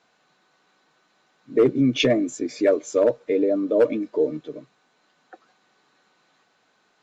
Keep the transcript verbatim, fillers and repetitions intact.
De Vincenzi si alzò e le andò incontro.